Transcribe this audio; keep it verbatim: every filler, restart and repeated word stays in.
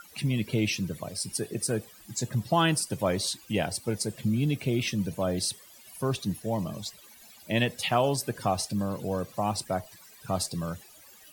communication device. It's a, it's a, it's a compliance device, yes, but it's a communication device first and foremost. And it tells the customer or a prospect customer